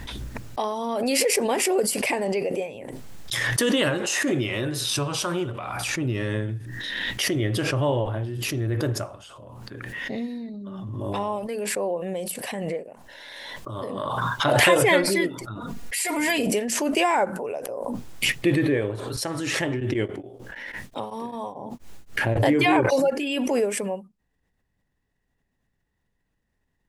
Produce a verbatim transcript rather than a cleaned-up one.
哦，你是什么时候去看的这个电影？这个电影还是去年时候上映的吧？去年，去年这时候还是去年的更早的时候，对。嗯，哦，那个时候我们没去看这个。啊，他他现在是是不是已经出第二部了都？对对对，我上次去看就是第二部。哦，那第二部和第一部有什么